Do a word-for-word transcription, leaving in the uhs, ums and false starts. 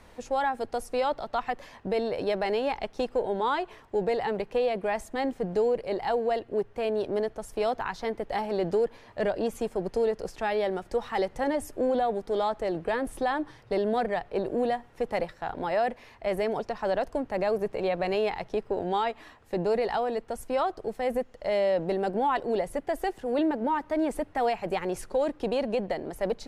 مشوارها في التصفيات أطاحت باليابانية أكيكو أوماي وبالأمريكية جراسمان في الدور الأول والثاني من التصفيات عشان تتأهل للدور الرئيسي في بطولة أستراليا المفتوحة للتنس، أولى بطولات الجراند سلام للمرة الأولى في تاريخها. ميار زي ما قلت لحضراتكم تجاوزت اليابانية أكيكو أوماي في الدور الأول للتصفيات وفازت بالمجموعة الأولى ستة صفر والمجموعة الثانية ستة واحد، يعني سكور كبير جدا، ما سابتش